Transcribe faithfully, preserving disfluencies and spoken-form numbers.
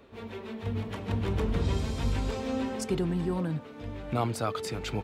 Es geht um Millionen. Namensaktie und Schmuck.